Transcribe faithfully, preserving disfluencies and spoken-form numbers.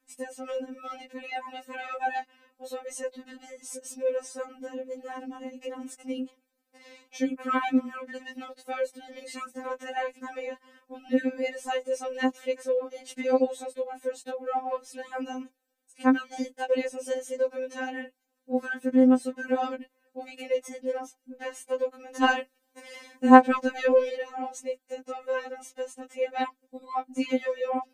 Den som under manipulerande förövare och så har vi sett hur bevis smulas sönder vid närmare granskning. True crime har blivit något för streamingtjänsterna att räkna med och nu är det sajter som Netflix och H B O som står för stora avslöjanden. Kan man lita på det som sägs i dokumentärer? Och varför blir man så berörd? Och vilken är tidernas bästa dokumentär? Det här pratar vi om i det här avsnittet av världens bästa T V och det gör jag.